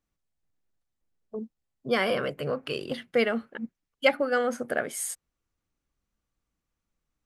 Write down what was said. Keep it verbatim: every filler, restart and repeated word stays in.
Ya, ya me tengo que ir, pero ya jugamos otra vez.